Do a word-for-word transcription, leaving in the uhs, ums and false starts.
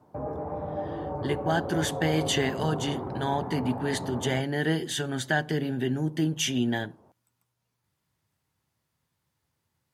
Le quattro specie oggi note di questo genere sono state rinvenute in Cina.